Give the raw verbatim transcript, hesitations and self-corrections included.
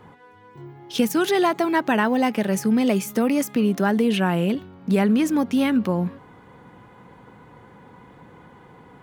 Jesús relata una parábola que resume la historia espiritual de Israel y al mismo tiempo